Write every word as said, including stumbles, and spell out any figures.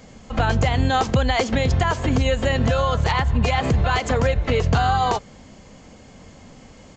Und dennoch wundere ich mich, dass sie hier sind. Los, ersten Gäste weiter, repeat, oh.